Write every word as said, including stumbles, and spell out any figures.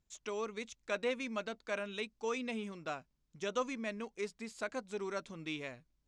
Store ਵਿੱਚ ਕਦੇ ਵੀ ਮਦਦ ਕਰਨ ਲਈ ਕੋਈ ਨਹੀਂ ਹੁੰਦਾ ਜਦੋਂ ਵੀ ਮੈਨੂੰ ਇਸ ਦੀ ਸਖ਼ਤ ਜ਼ਰੂਰਤ ਹੁੰਦੀ ਹੈ।